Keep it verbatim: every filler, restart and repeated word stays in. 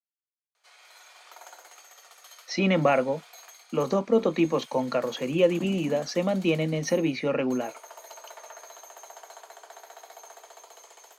Sin embargo, los dos prototipos con carrocería dividida se mantienen en servicio regular.